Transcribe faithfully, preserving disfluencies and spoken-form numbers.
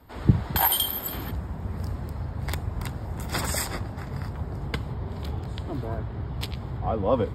Not bad. I love it.